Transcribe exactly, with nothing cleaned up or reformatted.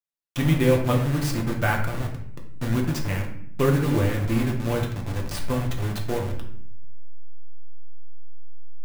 Jimmie Dale hugged the receiver back on him, and with his hand flirted away a bead of moisture that sprung to his forehead.